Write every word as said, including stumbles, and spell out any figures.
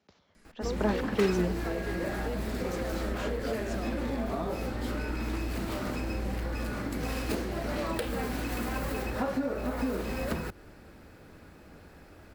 Расправь крылья.